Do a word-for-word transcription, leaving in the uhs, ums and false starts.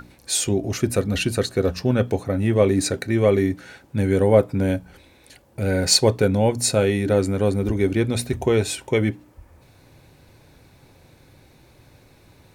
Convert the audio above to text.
su u švicar, na švicarske račune pohranjivali i sakrivali nevjerovatne e, svote novca i razne razne druge vrijednosti koje, koje bi